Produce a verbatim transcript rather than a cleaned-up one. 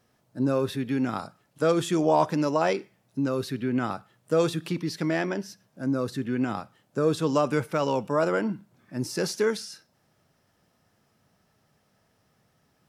and those who do not, those who walk in the light and those who do not, those who keep his commandments and those who do not, those who love their fellow brethren and sisters